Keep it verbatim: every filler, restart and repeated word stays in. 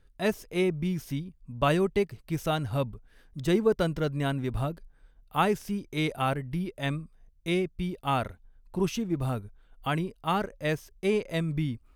एसएबीसी biotech किसान hub, जैवतंत्रज्ञान विभाग, ICAR DM APR, कृषी विभाग आणि आरएसएएमबी